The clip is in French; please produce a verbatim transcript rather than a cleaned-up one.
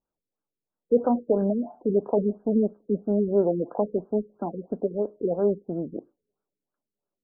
Potentiellement, tous les produits chimiques utilisés dans le processus sont récupérés et réutilisés.